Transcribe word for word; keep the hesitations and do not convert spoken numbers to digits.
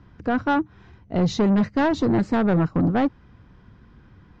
ככה של מחקר שנעשה במכון ויצמן.